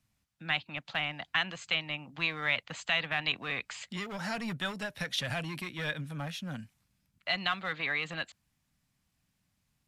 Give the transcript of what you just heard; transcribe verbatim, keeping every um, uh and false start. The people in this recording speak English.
making a plan, understanding where we're at, the state of our networks. Yeah, well, how do you build that picture? How do you get your information in? A number of areas, and it's